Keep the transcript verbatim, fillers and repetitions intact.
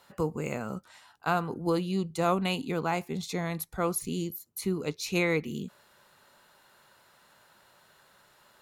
will. Um, will you donate your life insurance proceeds to a charity?